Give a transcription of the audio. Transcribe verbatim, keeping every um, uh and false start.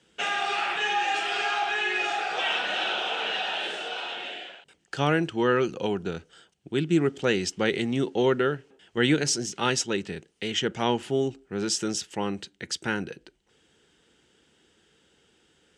Current world order will be replaced by a new order where U S is isolated, Asia powerful, resistance front expanded.